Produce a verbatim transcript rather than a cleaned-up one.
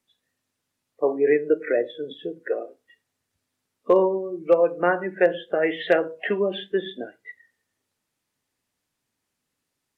for we are in the presence of God. O Lord, manifest thyself to us this night.